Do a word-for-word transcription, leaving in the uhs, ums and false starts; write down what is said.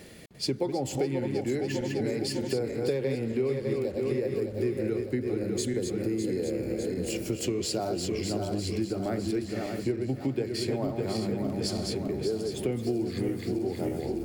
C'est pas qu'on se paye un luxe, mais ce terrain-là est à développer pour la municipalité euh, du futur salle. Je lance des idées de même. Il y a beaucoup d'actions à prendre dans les sensibilités. C'est un beau jeu pour avoir.